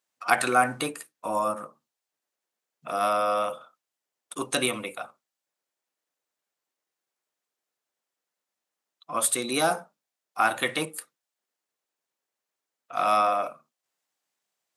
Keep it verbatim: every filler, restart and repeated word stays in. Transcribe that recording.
Atlantic और अ, उत्तरी America. Australia, Arctic,